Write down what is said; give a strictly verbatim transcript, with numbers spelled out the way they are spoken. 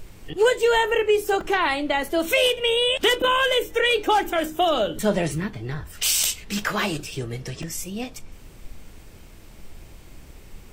Would you ever be so kind as to feed me? The bowl is three quarters full. So there's not enough. Shh! Be quiet, human. Do you see it?